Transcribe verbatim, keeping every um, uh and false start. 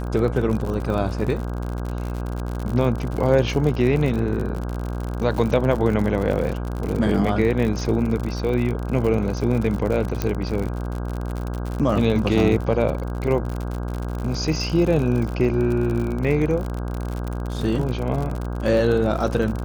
¿Te voy a explicar un poco de qué va la serie? No, tipo, a ver, yo me quedé en el... O sea, contámela porque no me la voy a ver. Venga, me vale. quedé en el segundo episodio... No, perdón, en la segunda temporada, el tercer episodio. Bueno, en el que nada. para... Creo... No sé si era el que el negro... Sí. ¿Cómo se llamaba? El Atren.